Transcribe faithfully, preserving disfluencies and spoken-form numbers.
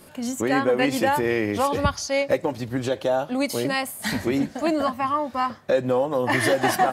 Giscard, oui, bah Dalida, oui, Georges Marchais. Avec mon petit pull jacquard. Louis de Funès. Oui. Vous pouvez nous en faire un ou pas? euh, Non, non, déjà des